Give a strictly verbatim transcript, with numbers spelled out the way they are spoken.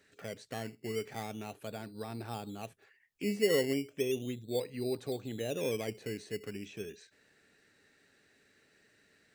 perhaps don't work hard enough, they don't run hard enough. Is there a link there with what you're talking about, or are they two separate issues?